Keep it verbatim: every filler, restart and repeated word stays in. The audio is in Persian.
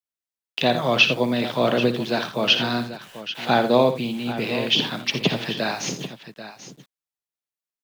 گر عاشق و میخواره به دوزخ باشند، فردا بینی بهشت همچو کف دست.